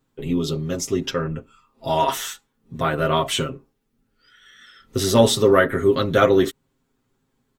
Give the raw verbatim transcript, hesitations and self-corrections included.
and he was immensely turned off by that option. This is also the Riker who undoubtedly